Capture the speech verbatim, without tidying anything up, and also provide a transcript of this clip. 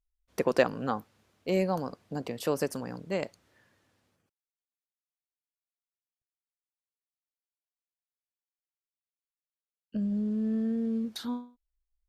ってことやもんな。映画もなんていうの、小説も読んで。うーん、は